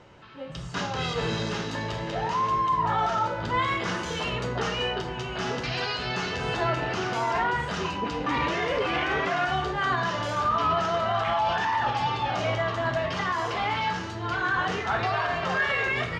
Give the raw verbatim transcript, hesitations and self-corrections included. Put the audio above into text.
It's so... Oh, fancy, please. So fancy, please. No, not at all. In another dimension.